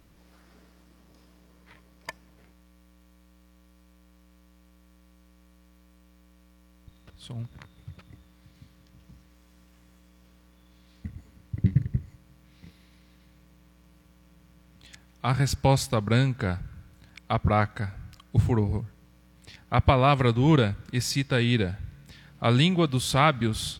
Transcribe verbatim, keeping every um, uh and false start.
Som. A resposta branca aplaca o furor. A palavra dura excita a ira. A língua dos sábios